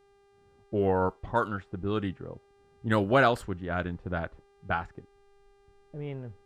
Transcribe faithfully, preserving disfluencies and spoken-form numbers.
or partner stability drills. You know, what else would you add into that basket? I mean,